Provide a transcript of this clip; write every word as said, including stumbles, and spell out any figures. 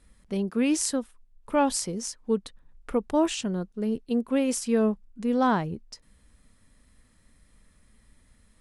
The increase of crosses would proportionately increase your delight.